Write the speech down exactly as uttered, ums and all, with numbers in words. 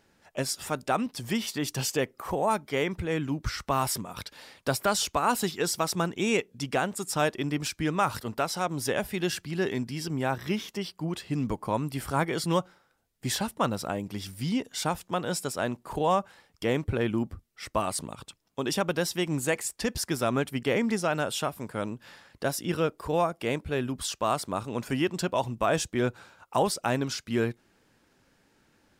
Es ist verdammt wichtig, dass der Core-Gameplay-Loop Spaß macht. Dass das spaßig ist, was man eh die ganze Zeit in dem Spiel macht. Und das haben sehr viele Spiele in diesem Jahr richtig gut hinbekommen. Die Frage ist nur, wie schafft man das eigentlich? Wie schafft man es, dass ein Core-Gameplay-Loop Spaß macht? Und ich habe deswegen sechs Tipps gesammelt, wie Game Designer es schaffen können, dass ihre Core-Gameplay-Loops Spaß machen. Und für jeden Tipp auch ein Beispiel aus einem Spiel.